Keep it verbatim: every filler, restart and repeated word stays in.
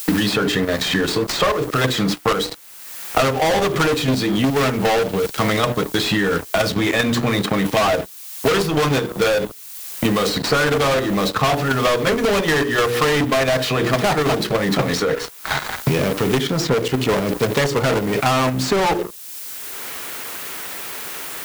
researching next year. So let's start with predictions first. Out of all the predictions that you were involved with coming up with this year as we end twenty twenty-five, what is the one that, that you're most excited about, you're most confident about, maybe the one you're, you're afraid might actually come through in twenty twenty-six? Yeah, predictions are a tricky one. Thanks for having me. Um, so